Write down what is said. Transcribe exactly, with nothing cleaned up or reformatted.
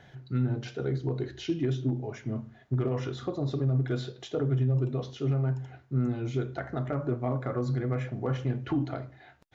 cztery złote trzydzieści osiem groszy. Schodząc sobie na wykres czterogodzinowy, dostrzeżemy, że tak naprawdę walka rozgrywa się właśnie tutaj.